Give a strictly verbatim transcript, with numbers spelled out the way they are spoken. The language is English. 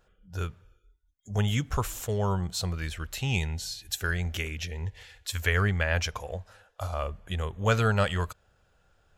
the when you perform some of these routines, it's very engaging. It's very magical. Uh, you know, whether or not you're